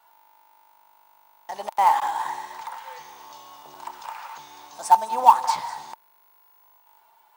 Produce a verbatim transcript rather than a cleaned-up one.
And now, for something you want.